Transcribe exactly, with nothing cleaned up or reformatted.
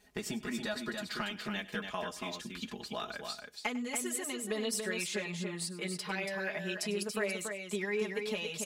They seem pretty desperate to try and connect their policies to people's lives. And this is an administration whose entire, I hate to use the phrase, theory of the case